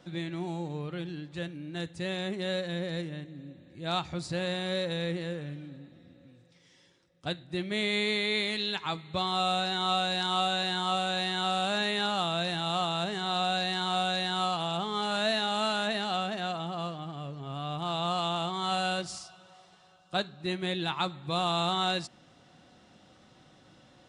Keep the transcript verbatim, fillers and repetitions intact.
بنور الجنتين يا حسين قدمي العباس قدم العباس